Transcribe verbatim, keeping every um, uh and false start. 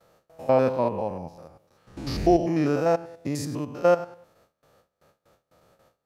qo'yib qolib qolmoqda. Ushbu quyida institutda